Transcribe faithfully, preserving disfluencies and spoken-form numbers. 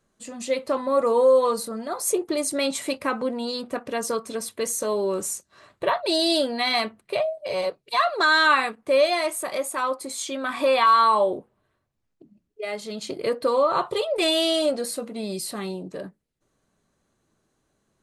de um jeito amoroso, não simplesmente ficar bonita para as outras pessoas. Para mim, né? Porque é, me amar, ter essa, essa autoestima real. E a gente, eu tô aprendendo sobre isso ainda.